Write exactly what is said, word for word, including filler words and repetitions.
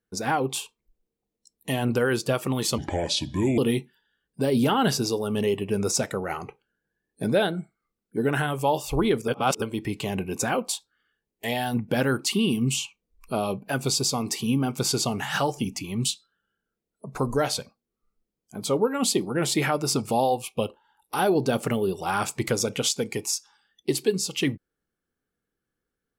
is out, and there is definitely some possibility that Giannis is eliminated in the second round. And then you're going to have all three of the last M V P candidates out, and better teams, uh, emphasis on team, emphasis on healthy teams, uh, progressing. And so we're going to see. We're going to see how this evolves, but I will definitely laugh because I just think it's it's been such a